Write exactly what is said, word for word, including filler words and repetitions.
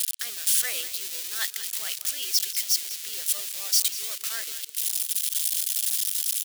I'm afraid you will not be quite pleased because it will be a vote lost to your party.